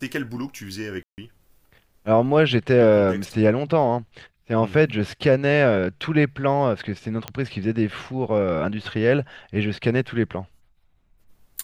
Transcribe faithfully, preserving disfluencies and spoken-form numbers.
C'était quel boulot que tu faisais avec lui? Alors moi j'étais, Quel euh, mais contexte? c'était il y a longtemps, hein. C'est en Hmm. fait je scannais euh, tous les plans, euh, parce que c'est une entreprise qui faisait des fours euh, industriels, et je scannais tous les plans.